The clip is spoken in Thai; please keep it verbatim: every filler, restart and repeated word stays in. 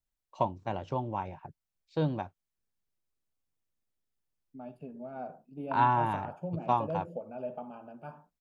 ของแต่ละช่วงวัยอะครับซึ่งแบบหมายถึงว่าเรียนอ่าภาษาช่วงถูไหนกต้องครับ จะได้ผลอะไรประมาณนั้นปะ